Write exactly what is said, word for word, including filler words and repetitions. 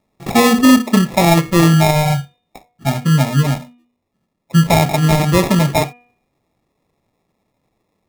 เท่าที่คุณปายเคยมาหาคุณหมอเนี่ยคุณปายทำงานด้วยใช่ไหมครับ